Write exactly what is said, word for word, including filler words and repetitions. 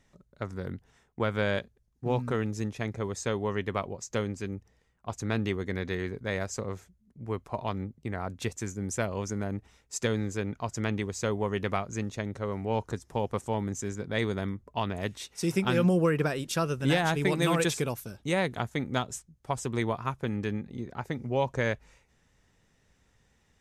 of them, whether Walker mm. and Zinchenko were so worried about what Stones and Otamendi were going to do that they are sort of were put on, you know, had jitters themselves, and then Stones and Otamendi were so worried about Zinchenko and Walker's poor performances that they were then on edge. So you think and, they were more worried about each other than yeah, actually what Norwich just, could offer? Yeah, I think that's possibly what happened, and I think Walker,